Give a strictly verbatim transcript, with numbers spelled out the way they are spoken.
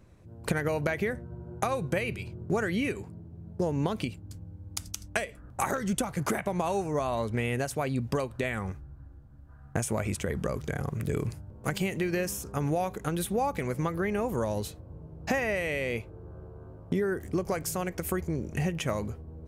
Can I go back here? Oh, baby. What are you? Little monkey. Hey, I heard you talking crap on my overalls, man. That's why you broke down. That's why he straight broke down, dude. I can't do this. I'm walk. I'm just walking with my green overalls. Hey, you look like Sonic the freaking Hedgehog.